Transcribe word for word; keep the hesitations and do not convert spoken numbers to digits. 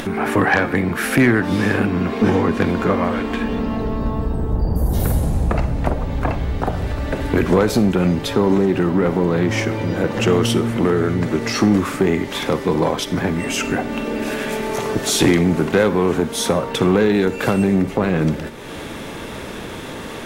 for having feared men more than God. It wasn't until later revelation that Joseph learned the true fate of the lost manuscript. It seemed the devil had sought to lay a cunning plan